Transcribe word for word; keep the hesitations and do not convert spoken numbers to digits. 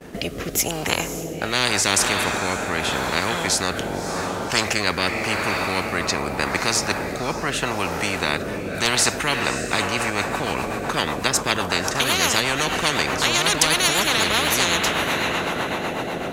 they put in there. And now he's asking for cooperation. I hope he's not thinking about people cooperating with them, because the cooperation will be that there is a problem. I give you a call. Come. That's part of the intelligence. Yeah. And you're not coming. So and you're not doing anything about it.